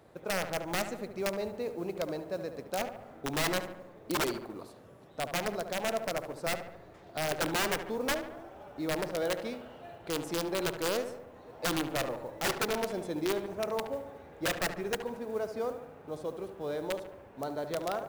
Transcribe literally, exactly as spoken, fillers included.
trabajar más efectivamente únicamente al detectar humanos y vehículos. Tapamos la cámara para forzar uh, el modo nocturno y vamos a ver aquí que enciende lo que es el infrarrojo. Ahí tenemos encendido el infrarrojo y a partir de configuración nosotros podemos mandar llamar